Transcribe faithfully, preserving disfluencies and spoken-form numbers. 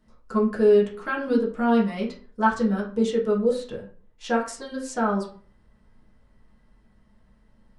concurred Cranmer the Primate, Latimer Bishop of Worcester, Shaxton of Salisbury,